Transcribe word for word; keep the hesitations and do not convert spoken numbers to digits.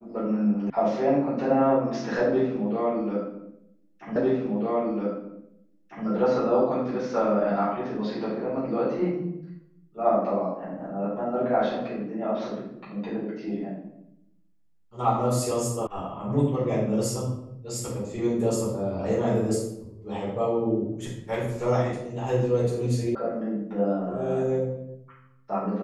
اكبر من حرفيا. كنت انا مستخبي في موضوع ال- مستخبي في موضوع ال- المدرسه ده، وكنت لسه يعني عقليتي بسيطه كده. اما دلوقتي لا طبعا، يعني انا اتمنى ارجع عشان كان الدنيا ابسط بك- من كده بكتير يعني. انا عن نفسي يا اسطى هموت وارجع المدرسه. يا اسطى كانت في بنت يا اسطى في ايام اعدادي يا اسطى كنت بحبها ومش عارف هي راحت فين لحد دلوقتي ونفسي اجي. فكرني و... بصاحبتك